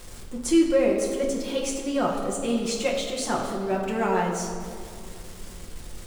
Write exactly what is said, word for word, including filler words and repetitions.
The two birds flitted hastily off as Ailie stretched herself and rubbed her eyes.